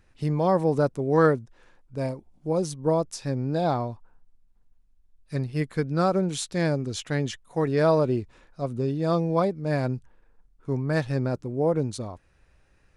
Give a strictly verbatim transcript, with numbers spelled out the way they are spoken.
He marveled at the word that was brought to him now, and he could not understand the strange cordiality of the young white man who met him at the warden's office.